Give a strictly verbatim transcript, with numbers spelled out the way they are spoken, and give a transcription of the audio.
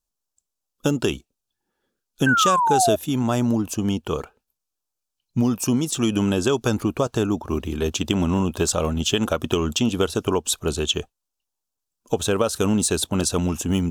Întâi, încearcă să fii mai mulțumitor. Mulțumiți lui Dumnezeu pentru toate lucrurile, citim în întâi Tesaloniceni, capitolul cinci, versetul optsprezece. Observați că nu ni se spune să mulțumim